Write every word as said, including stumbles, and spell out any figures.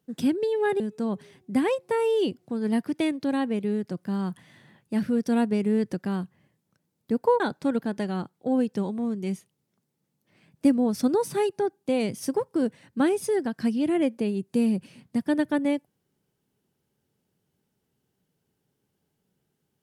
県民割というと大体この楽天トラベルとかヤフートラベルとか旅行が取る方が多いと思うんです。でもそのサイトってすごく枚数が限られていて、なかなかね